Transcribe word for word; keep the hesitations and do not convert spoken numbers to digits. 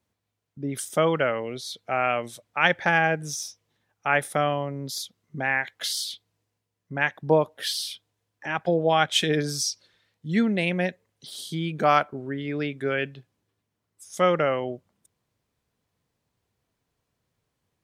the photos of iPads, iPhones, Macs, MacBooks, Apple Watches, you name it. He got really good photo